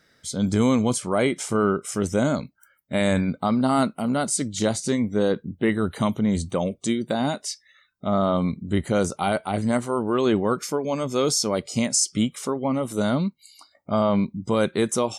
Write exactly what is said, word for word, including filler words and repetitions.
and doing what's right for, for them. And I'm not, I'm not suggesting that bigger companies don't do that. Um, because I, I've never really worked for one of those, so I can't speak for one of them. Um, but it's a